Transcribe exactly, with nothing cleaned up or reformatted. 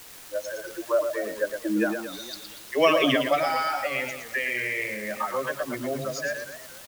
de hacer este tipo de, de actividad. Y bueno, y ya para este, algo que también me gusta hacer